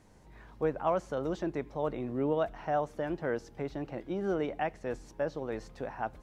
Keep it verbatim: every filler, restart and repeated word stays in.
With our solution deployed in rural health centers, patients can easily access specialists to have